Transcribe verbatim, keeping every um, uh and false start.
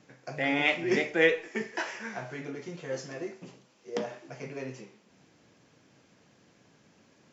Rejected. I'm pretty good looking, charismatic. Yeah, I can do anything.